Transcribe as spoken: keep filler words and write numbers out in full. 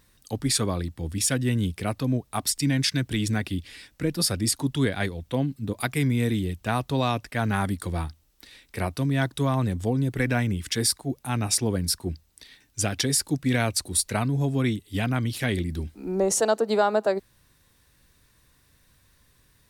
Opisovali po vysadení kratomu abstinenčné príznaky, preto sa diskutuje aj o tom, do akej miery je táto látka návyková. Kratom je aktuálne voľne predajný v Česku a na Slovensku. Za Českú pirátsku stranu hovorí Jana Michailidu. My se na to díváme tak,